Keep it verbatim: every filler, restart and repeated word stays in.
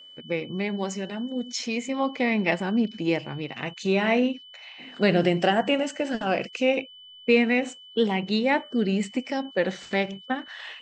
Ve, me emociona muchísimo que vengas a mi tierra. Mira, aquí hay, bueno, de entrada tienes que saber que tienes la guía turística perfecta